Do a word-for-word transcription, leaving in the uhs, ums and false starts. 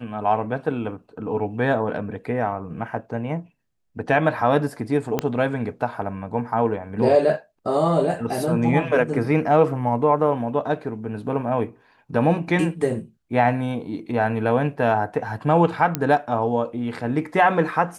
إن العربيات اللي بت... الأوروبية أو الأمريكية على الناحية التانية بتعمل حوادث كتير في الأوتو درايفنج بتاعها لما جم حاولوا لا يعملوها. لا اه لا، امان طبعا الصينيين جدا. مركزين قوي في الموضوع ده، والموضوع اكيوريت بالنسبه لهم قوي. ده ممكن جدا. يعني يعني لو انت هت... هتموت حد، لا هو يخليك تعمل حادثه